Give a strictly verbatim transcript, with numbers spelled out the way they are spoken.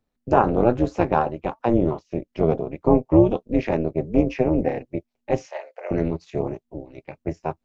danno la giusta carica ai nostri giocatori. Concludo dicendo che vincere un derby è sempre un'emozione unica. Questa